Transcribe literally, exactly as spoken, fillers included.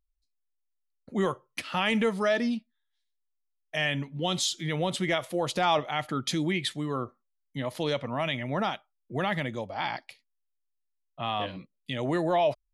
we were kind of ready. And once, you know, once we got forced out after two weeks, we were, you know, fully up and running, and we're not, we're not going to go back. Um, yeah. You know, we're, we're all